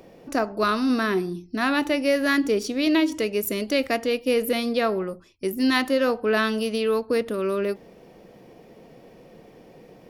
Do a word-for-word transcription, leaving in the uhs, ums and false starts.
taggwamu maanyi n'abategeeza nti ekibiina kitegese enteekateeka ez'enjawulo ezinaatera okulangirirwa okwetooloola